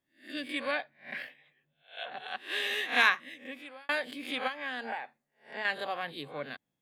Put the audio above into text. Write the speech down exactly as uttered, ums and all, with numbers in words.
คือคิดว่าค่ะคือคิดว่าคิดคิดว่างานแบบงานจะประมาณกี่คนอะ